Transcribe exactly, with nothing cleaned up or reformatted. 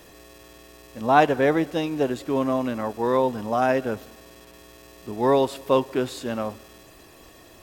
In light of everything that is going on in our world, in light of the world's focus in a